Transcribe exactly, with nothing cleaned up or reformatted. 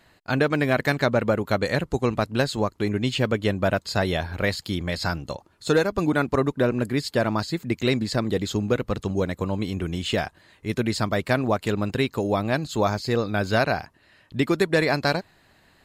Anda mendengarkan kabar baru K B R pukul empat belas waktu Indonesia bagian Barat, saya, Reski Mesanto. Saudara, penggunaan produk dalam negeri secara masif diklaim bisa menjadi sumber pertumbuhan ekonomi Indonesia. Itu disampaikan Wakil Menteri Keuangan Suhasil Nazara. Dikutip dari Antara,